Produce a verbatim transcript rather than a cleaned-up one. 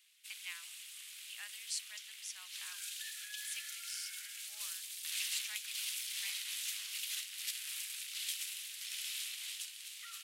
And now the others spread themselves out, sickness and war and strife between friends.